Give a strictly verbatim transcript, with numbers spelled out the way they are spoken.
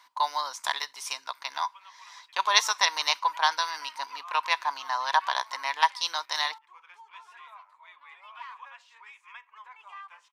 cómodo estarles diciendo que no. Yo por eso terminé comprándome mi, mi propia caminadora para tenerla aquí y no tener